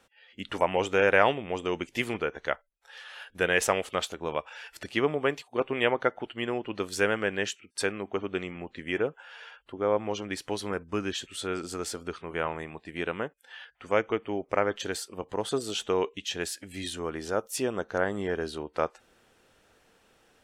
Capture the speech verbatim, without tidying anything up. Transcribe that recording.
И това може да е реално, може да е обективно да е така. Да не е само в нашата глава. В такива моменти, когато няма как от миналото да вземеме нещо ценно, което да ни мотивира, тогава можем да използваме бъдещето, за да се вдъхновяваме и мотивираме. Това е което правя чрез въпроса защо и чрез визуализация на крайния резултат.